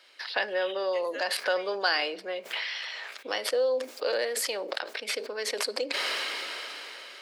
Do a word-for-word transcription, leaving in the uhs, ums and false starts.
fazendo, gastando mais, né? Mas eu, assim, a princípio vai ser tudo em